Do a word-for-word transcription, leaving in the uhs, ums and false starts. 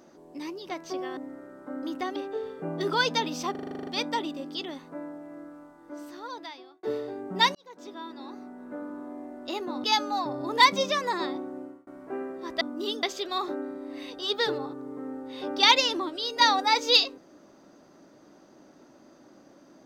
何が違う？見た目、動いたり喋ったりできる。そうだよ。何が違うの？絵も弦も同じじゃない。私もイブもギャリーもみんな同じ。